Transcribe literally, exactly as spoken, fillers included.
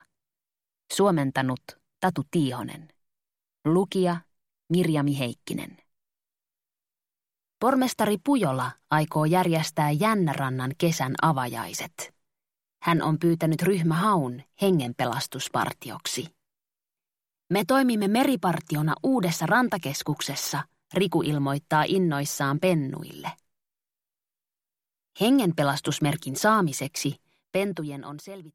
Suomentanut Tatu Tiihonen. Lukija Mirjami Heikkinen. Pormestari Pujola aikoo järjestää Jännärannan kesän avajaiset. Hän on pyytänyt ryhmähaun hengenpelastuspartioksi. Me toimimme meripartiona uudessa rantakeskuksessa, Riku ilmoittaa innoissaan pennuille. Hengenpelastusmerkin saamiseksi pentujen on selvittänyt